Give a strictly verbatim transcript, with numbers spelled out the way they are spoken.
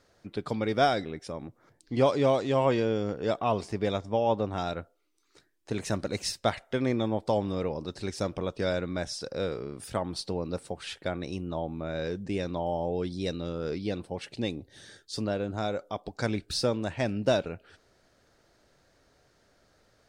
inte kommer iväg liksom. Jag, jag, jag har ju jag har alltid velat vara den här, till exempel experten inom något område. Till exempel att jag är den mest uh, framstående forskaren inom uh, D N A och gen, uh, genforskning. Så när den här apokalypsen händer,